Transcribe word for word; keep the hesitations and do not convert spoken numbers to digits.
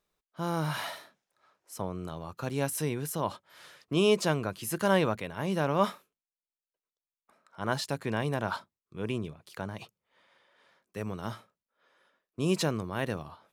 はあ、そんなわかりやすい嘘、兄ちゃんが気づかないわけないだろ。話したくないなら無理には聞かない。でもな、兄ちゃんの前では